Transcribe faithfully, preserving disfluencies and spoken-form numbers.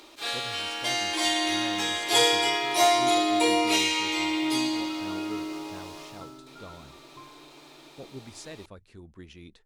What will be said if I kill Brigitte?